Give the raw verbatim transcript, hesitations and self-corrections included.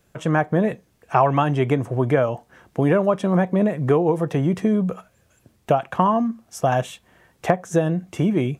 Watching Mac Minute, I'll remind you again before we go. But when you're done watching Mac Minute, go over to youtube dot com slash techzen T V